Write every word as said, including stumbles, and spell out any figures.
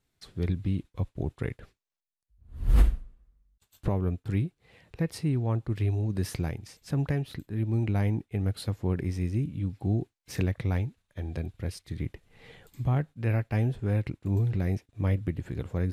will be a portrait. Problem three. Let's say you want to remove these lines. Sometimes removing line in Microsoft Word is easy. You go select line and then press delete. But there are times where removing lines might be difficult. For